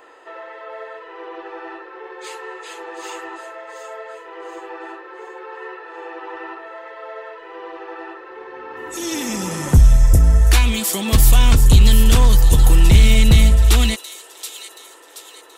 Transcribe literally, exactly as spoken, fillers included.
Coming from a farm in the north,